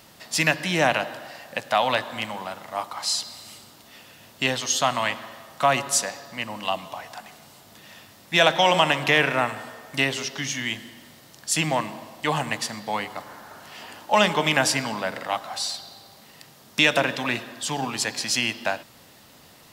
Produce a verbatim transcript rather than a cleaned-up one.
Sinä tiedät, että olet minulle rakas. Jeesus sanoi, kaitse minun lampaitani. Vielä kolmannen kerran Jeesus kysyi, Simon, Johanneksen poika, olenko minä sinulle rakas? Pietari tuli surulliseksi siitä,